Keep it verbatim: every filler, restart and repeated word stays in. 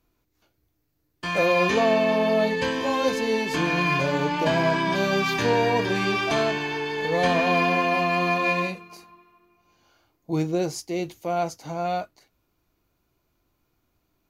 A light rises in the darkness for the upright. With a steadfast heart